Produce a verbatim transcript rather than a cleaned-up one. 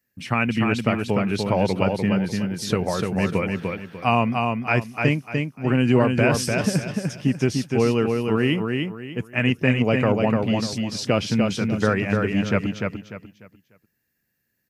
I'm trying to be respectful and just call it a webtoon. It's so hard for me, but um, um, I think think we're gonna do our best to keep this spoiler free. If anything, like our One Piece discussions at the very end of each episode.